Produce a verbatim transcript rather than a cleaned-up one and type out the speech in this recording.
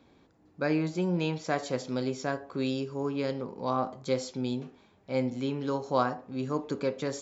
By using Names such as Melissa Kwee Ho Yen Wah Jesmine and Lim Loh Huat We Hope to capture